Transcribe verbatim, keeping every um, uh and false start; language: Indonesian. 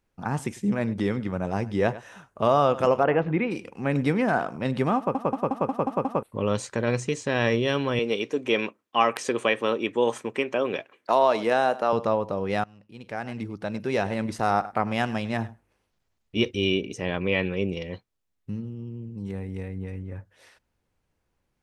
Asik sih main game gimana lagi ya. Oh, kalau Kareka sendiri main gamenya main game apa? Fuck, fuck, fuck, fuck, fuck, fuck. Kalau sekarang sih saya mainnya itu game Ark Survival Evolved. Mungkin tahu nggak? Oh iya, tahu tahu tahu. Yang ini kan yang di hutan itu ya, yang bisa ramean mainnya. Iya, iya, saya ramean mainnya. Hmm, iya iya iya iya.